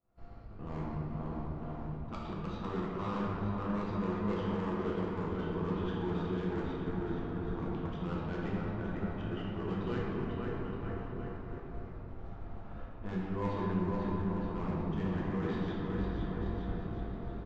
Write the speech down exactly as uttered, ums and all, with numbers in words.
And you also can also change your voices.